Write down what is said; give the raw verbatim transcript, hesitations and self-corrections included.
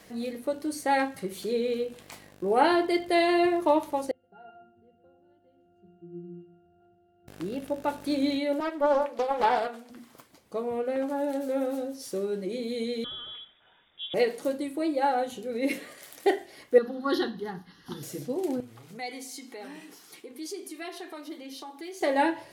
Il faut tout sacrifier, loin des terres, enfants et femmes. Il faut partir la mort dans l'âme, quand l'heure a sonné. Être du voyage, oui. Mais bon, moi j'aime bien. C'est beau, oui. Mais elle est superbe. Et puis si tu vois, à chaque fois que j'ai les chanté, celle-là,